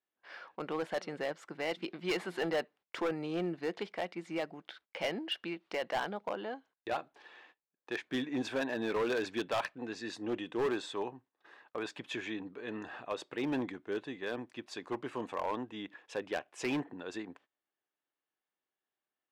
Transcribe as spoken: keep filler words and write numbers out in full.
Und Doris hat ihn selbst gewählt. Wie, wie ist es in der Tourneenwirklichkeit, die Sie ja gut kennen? Spielt der da eine Rolle? Ja, der spielt insofern eine Rolle, als wir dachten, das ist nur die Doris so. Aber es gibt zum Beispiel in, in, aus Bremen gebürtig, ja, gibt es eine Gruppe von Frauen, die seit Jahrzehnten, also im